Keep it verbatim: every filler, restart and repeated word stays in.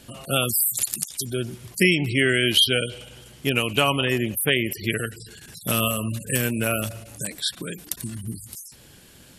uh, the theme here is, uh, you know, dominating faith here. Um, and uh, thanks, Greg. Mm-hmm.